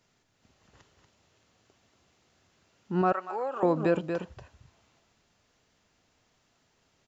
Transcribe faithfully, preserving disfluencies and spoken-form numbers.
марго роберт